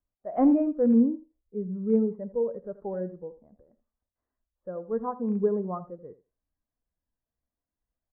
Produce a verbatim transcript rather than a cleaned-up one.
The end game for me is really simple. It's a forageable campus. So we're talking Willy Wonka vision.